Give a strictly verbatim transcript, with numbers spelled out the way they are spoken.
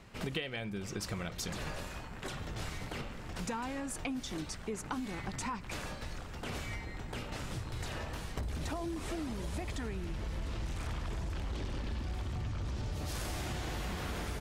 The game end is, is coming up soon. Dire's Ancient is under attack. Tong Fu victory.